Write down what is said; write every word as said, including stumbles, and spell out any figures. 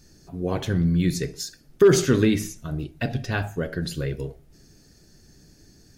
Water Music's first release on the Epitaph Records label.